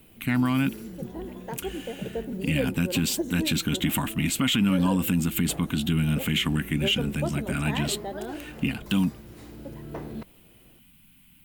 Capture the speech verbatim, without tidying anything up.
camera on it. Yeah, that just that just goes too far for me, especially knowing all the things that Facebook is doing on facial recognition and things like that. I just, yeah, don't